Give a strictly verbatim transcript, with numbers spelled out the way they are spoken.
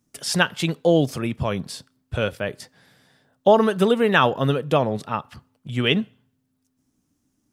snatching all three points. Perfect. Order delivery now on the McDonald's app. You in?